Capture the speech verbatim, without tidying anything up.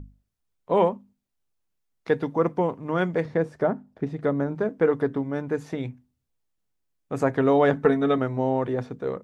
O que tu cuerpo no envejezca físicamente, pero que tu mente sí. O sea, que luego vayas perdiendo la memoria, se te va.